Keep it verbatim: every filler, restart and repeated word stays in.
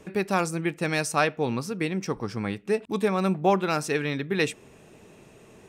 R P tarzında bir temaya sahip olması benim çok hoşuma gitti. Bu temanın Borderlands evreniyle birleşmesi